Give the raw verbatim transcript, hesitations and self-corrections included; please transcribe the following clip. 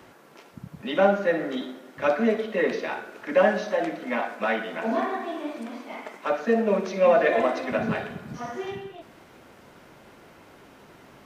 にばん線に各駅停車九段下行きが参ります。白線の内側でお待ちください。